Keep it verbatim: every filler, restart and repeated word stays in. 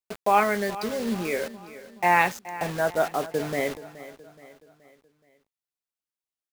foreigner doing here?" asked another of the men.